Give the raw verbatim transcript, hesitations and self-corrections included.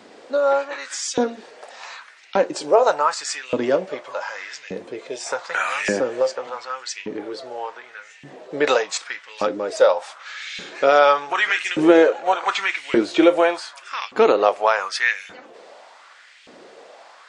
No, I mean, it's um, it's rather nice to see a lot of young people at Hay, isn't it? Because I think oh, yeah. last, uh, last couple of times I was here, it was more the, you know, middle-aged people like myself. Um, what are you making of uh, what? What do you make of Wales? Do you love Wales? Oh, gotta love Wales, yeah.